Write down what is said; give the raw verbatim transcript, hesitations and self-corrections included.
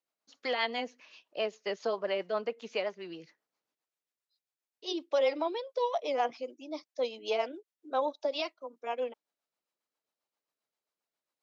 planes este, sobre dónde quisieras vivir? Y por el momento en Argentina estoy bien. Me gustaría comprar una